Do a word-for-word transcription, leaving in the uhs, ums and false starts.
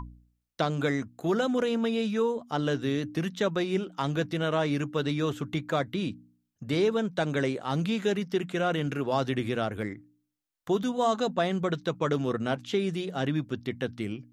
தங்கள் குலமுறைமையையோ அல்லது திருச்சபையில் அங்கத்தினராயிருப்பதையோ சுட்டிக்காட்டி தேவன் தங்களை அங்கீகரித்திருக்கிறார் என்று வாதிடுகிறார்கள். பொதுவாக பயன்படுத்தப்படும் ஒரு நற்செய்தி அறிவிப்பு திட்டத்தில்